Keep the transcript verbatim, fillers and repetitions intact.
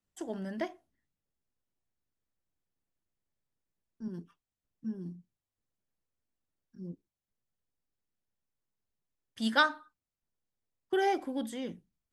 수가 없는데? 응, 응, 응. 비가? 그래, 그거지.